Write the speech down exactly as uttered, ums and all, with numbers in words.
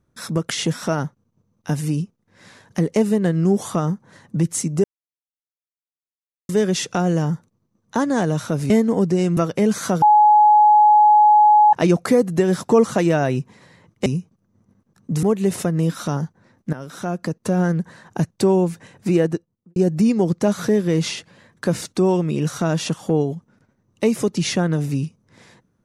אך בקשך, אבי, על אבן הנוחה, בצידי ורש עלה, אנה הלך אבי, אין עוד אמבר אל חר... היוקד דרך כל חיי, דמוד לפניך, נערך הקטן, הטוב, ויד... וידי מורתה חרש, כפתור מעילך השחור. איפה תישן אבי?